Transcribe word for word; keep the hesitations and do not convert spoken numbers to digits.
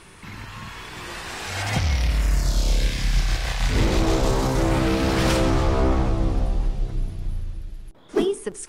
Please subscribe.